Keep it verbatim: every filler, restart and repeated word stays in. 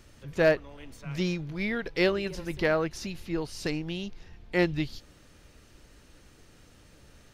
that the weird aliens in the galaxy feel samey, and the